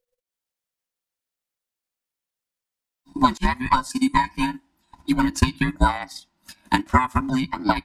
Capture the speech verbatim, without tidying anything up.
Once you have your L C D back in, you want to take your glass and preferably, like